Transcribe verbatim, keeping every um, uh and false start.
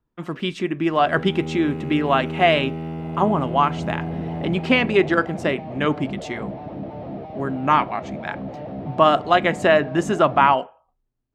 for Pichu to be like, or Pikachu to be like, hey, I want to watch that. And you can't be a jerk and say, no, Pikachu, we're not watching that. But like I said, this is about